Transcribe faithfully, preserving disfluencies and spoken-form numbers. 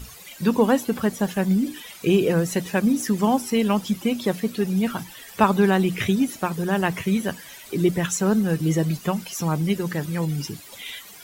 Donc on reste près de sa famille, et euh, cette famille, souvent, c'est l'entité qui a fait tenir par-delà les crises, par-delà la crise, les personnes, les habitants qui sont amenés donc à venir au musée.